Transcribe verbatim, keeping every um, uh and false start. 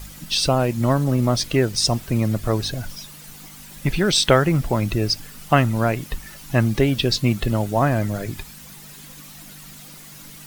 Each side normally must give something in the process. If your starting point is, I'm right, and they just need to know why I'm right,